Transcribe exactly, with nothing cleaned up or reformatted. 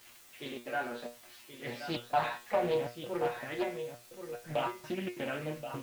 Sí, literal, o sea, sí, vas caminando por la calle, por la calle, vas literalmente